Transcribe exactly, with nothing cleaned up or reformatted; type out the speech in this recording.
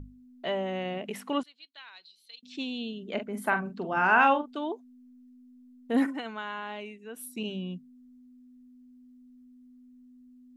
É, exclusividade. Sei que é pensar muito alto, mas assim,